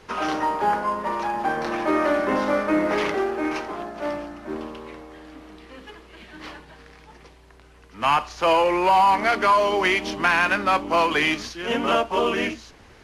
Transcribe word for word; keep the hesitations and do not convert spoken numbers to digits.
Not so long ago, each man in the police, in the police,